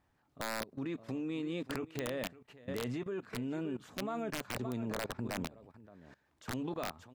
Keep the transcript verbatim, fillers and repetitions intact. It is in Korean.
어, 우리 국민이 그렇게 내 집을 갖는 소망을 다 가지고 있는 거라고 한다면 정부가